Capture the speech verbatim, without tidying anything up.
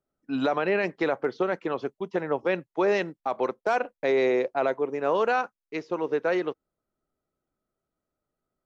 la manera en que las personas que nos escuchan y nos ven pueden aportar eh, a la coordinadora, esos los detalles los